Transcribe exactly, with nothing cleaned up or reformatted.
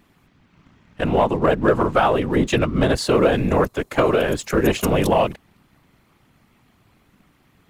And while the Red River Valley region of Minnesota and North Dakota has traditionally logged